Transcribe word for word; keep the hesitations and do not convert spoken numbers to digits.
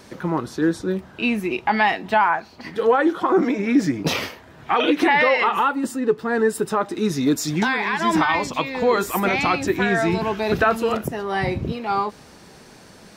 Come on, seriously? Easy. I meant Josh. Why are you calling me Easy? I, we can go. I, obviously, the plan is to talk to Easy. It's you right, and Easy's house. Of course, I'm gonna talk to Easy. A little bit but that's what. To like, you know.